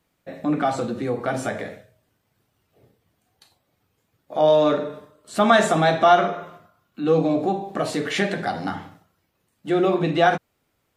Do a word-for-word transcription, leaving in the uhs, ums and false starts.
उनका सदुपयोग कर सके और समय समय पर लोगों को प्रशिक्षित करना। जो लोग विद्यार्थी